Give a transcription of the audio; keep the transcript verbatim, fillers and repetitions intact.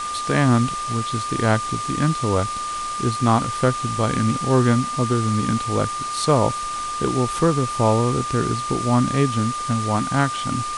stand, which is the act of the intellect, is not affected by any organ other than the intellect itself, it will further follow that there is but one agent and one action,